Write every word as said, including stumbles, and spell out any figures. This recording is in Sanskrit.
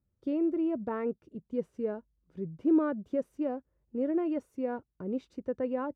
केन्द्रीयब्याङ्क् इत्यस्य वृद्धिमाध्यस्य निर्णयस्य अनिश्चिततया